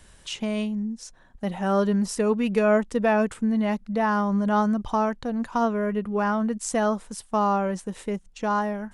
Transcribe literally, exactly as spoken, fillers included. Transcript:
chains that held him so begirt about from the neck down that on the part uncovered it wound itself as far as the fifth gyre.